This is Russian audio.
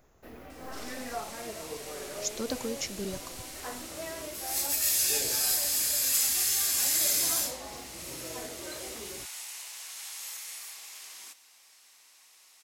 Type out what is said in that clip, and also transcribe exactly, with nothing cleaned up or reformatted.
что такое чебурек?